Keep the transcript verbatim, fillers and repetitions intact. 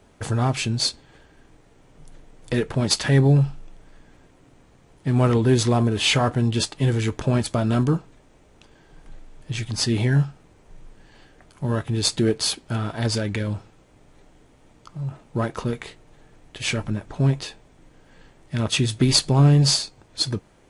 different options. Edit points table, and what it'll do is allow me to sharpen just individual points by number, as you can see here, or I can just do it uh, as I go. I'll right click to sharpen that point, and I'll choose B splines, so the